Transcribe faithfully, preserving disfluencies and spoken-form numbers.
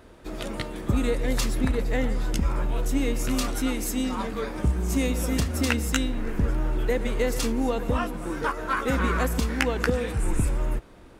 We the anxious, we the anxious. T H C, T H C, T H C, T H C. They be asking who are those boys. They be asking who are those boys.